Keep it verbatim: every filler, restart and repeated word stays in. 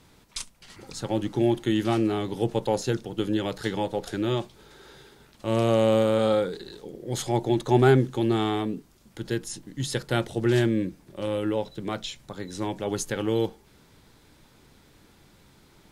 On s'est rendu compte que Ivan a un gros potentiel pour devenir un très grand entraîneur. Euh, on se rend compte quand même qu'on a peut-être eu certains problèmes euh, lors de matchs, par exemple à Westerlo.